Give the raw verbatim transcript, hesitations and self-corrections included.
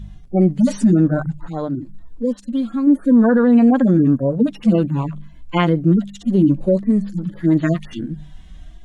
And this member of Parliament was to be hung for murdering another member, which, no doubt, added much to the importance of the transaction.